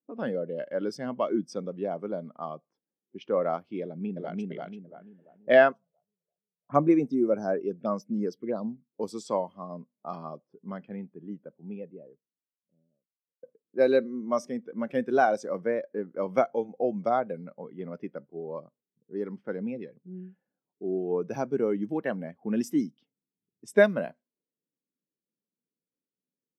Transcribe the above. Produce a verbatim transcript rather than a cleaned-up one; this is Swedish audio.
att han gör det. Eller så är han bara utsänd av djävulen att förstöra hela min värld. Min värld, min värld, min värld. Eh, han blev intervjuad här i ett danskt nyhetsprogram. Och så sa han att man kan inte lita på medier. Eller man, ska inte, man kan inte lära sig av, av, om omvärlden genom att titta på, genom att följa medier. Mm. Och det här berör ju vårt ämne, journalistik. Stämmer det?